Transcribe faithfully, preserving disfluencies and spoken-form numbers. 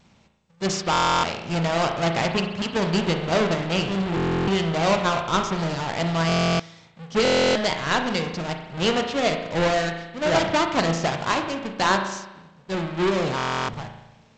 the spotlight, you know? Like, I think people need to know their name. Mm-hmm. Need to know how awesome they are, and like, give them the avenue to like name a trick, or, you know, yeah. like that kind of stuff. I think that that's the really awesome part.